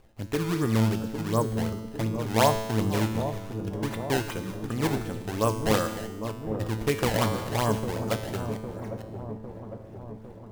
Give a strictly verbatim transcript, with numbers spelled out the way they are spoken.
And then he remembered that the loved one whom he lost in the maiden, whose fortune permitted him to love her, to take her on his arm for a lifetime.